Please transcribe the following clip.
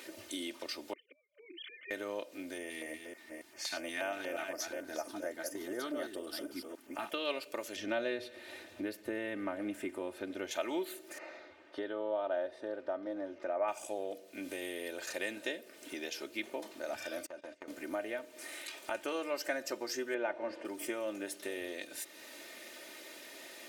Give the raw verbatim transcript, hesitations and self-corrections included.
y, por supuesto, de Sanidad de la, de la Junta de Castilla y León y a todo su equipo. A todos los profesionales de este magnífico centro de salud, quiero agradecer también el trabajo del gerente y de su equipo, de la Gerencia de Atención Primaria, a todos los que han hecho posible la construcción de este